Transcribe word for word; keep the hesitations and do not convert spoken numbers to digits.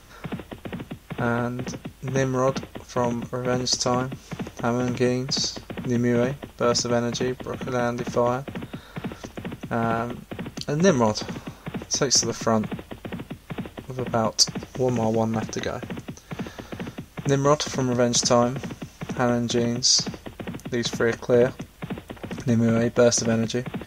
and Nimrod from Revenge Time, Hammer and Geens, Nimue, Burst of Energy, Broccolandi Fire, um, and Nimrod takes to the front with about one mile one left to go. Nimrod from Revenge Time, Hammer and Geens, these three are clear. Nimue, Burst of Energy,